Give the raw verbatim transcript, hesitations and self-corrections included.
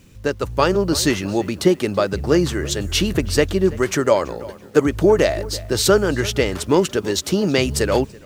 that the final decision will be taken by the Glazers and Chief Executive Richard Arnold. The report adds, the Sun understands most of his teammates at O